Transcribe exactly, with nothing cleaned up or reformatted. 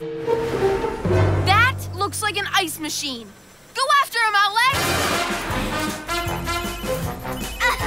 That looks like an ice machine. Go after him, Owlette!